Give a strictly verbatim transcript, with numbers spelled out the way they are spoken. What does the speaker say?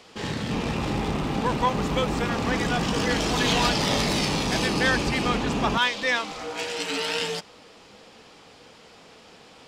Commerce Boat Center bringing up the rear twenty-one, and then Maritimo just behind them.